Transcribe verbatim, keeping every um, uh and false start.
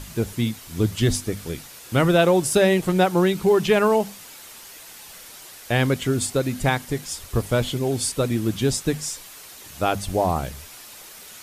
defeat logistically. Remember that old saying from that Marine Corps general? Amateurs study tactics, professionals study logistics. That's why.